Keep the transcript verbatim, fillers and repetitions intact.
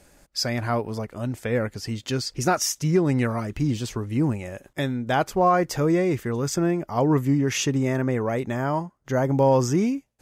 saying how it was like unfair because he's just, he's not stealing your I P, he's just reviewing it. And that's why, Toei, if you're listening, I'll review your shitty anime right now, Dragon Ball Z.